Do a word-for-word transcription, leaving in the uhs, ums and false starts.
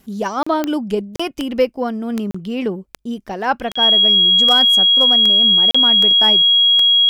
ಯಾವಾಗ್ಲೂ ಗೆದ್ದೇ ತೀರ್ಬೇಕು ಅನ್ನೋ ನಿಮ್ ಗೀಳು ಈ ಕಲಾ ಪ್ರಕಾರಗಳ್ ನಿಜ್ವಾದ್ ಸತ್ವವನ್ನೇ ಮರೆಮಾಡ್ಬಿಡ್ತಾ ಇದೆ.